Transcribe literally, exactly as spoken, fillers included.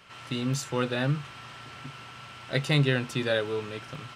themes for them. I can't guarantee that I will make them.